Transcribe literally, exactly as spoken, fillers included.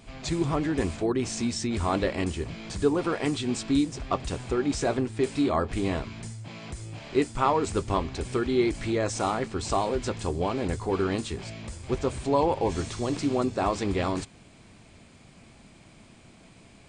two hundred forty c c Honda engine to deliver engine speeds up to thirty-seven fifty R P M. It powers the pump to thirty-eight P S I for solids up to one and a quarter inches, with a flow over twenty-one thousand gallons.